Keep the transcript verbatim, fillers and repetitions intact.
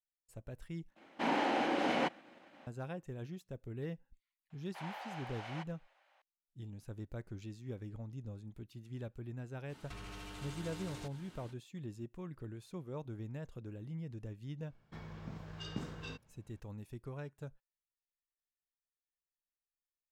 sa patrie. Nazareth et l'a juste appelé Jésus, fils de David. Il ne savait pas que Jésus avait grandi dans une petite ville appelée Nazareth, mais il avait entendu par-dessus les épaules que le Sauveur devait naître de la lignée de David. C'était en effet correct.